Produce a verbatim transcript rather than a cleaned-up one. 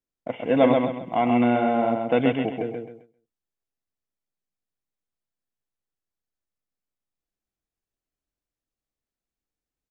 أسئلة مثلا عن آه، التاريخ وكده.